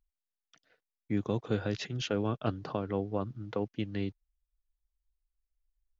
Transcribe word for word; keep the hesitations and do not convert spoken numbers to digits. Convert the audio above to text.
如果佢喺清水灣銀台路搵唔到便利